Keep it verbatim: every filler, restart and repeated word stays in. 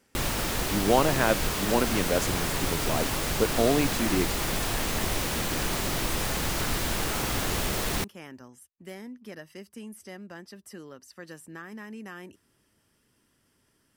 You want to have, you want to be invested in these people's lives, but only to the extent. Candles. Then get a fifteen stem bunch of tulips for just nine ninety-nine.